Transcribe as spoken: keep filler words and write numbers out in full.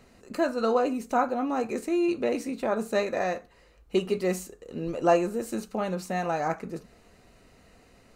because of the way he's talking, I'm like, is he basically trying to say that he could just, like, is this his point of saying, like, I could just